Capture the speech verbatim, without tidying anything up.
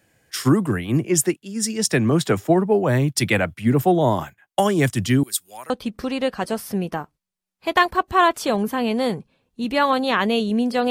TruGreen is the easiest and most affordable way to get a beautiful lawn. All you have to do is water. 뒤풀이를 가졌습니다. 해당 파파라치 영상에는 이병헌이 아내 이민정의